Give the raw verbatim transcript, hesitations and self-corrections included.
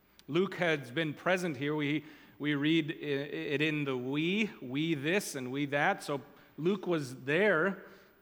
Luke has been present here. We we read it in the we, we this and we that. So Luke was there